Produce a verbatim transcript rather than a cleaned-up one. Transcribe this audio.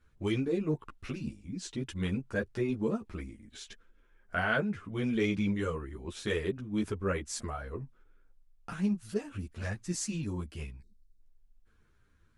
When they looked pleased, it meant that they were pleased. And when Lady Muriel said, with a bright smile, "I'm very glad to see you again,"